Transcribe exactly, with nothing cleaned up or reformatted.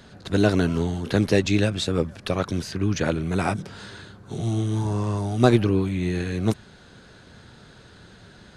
تبلغنا أنه تم تأجيلها بسبب تراكم الثلوج على الملعب وما قدروا ينظموا